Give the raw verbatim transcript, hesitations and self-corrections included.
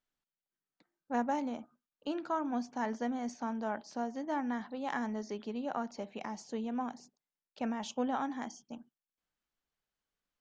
و بله، این کار مستلزم استانداردسازی در نحوه اندازه‌گیری عاطفی از سوی ماست که مشغول آن هستیم.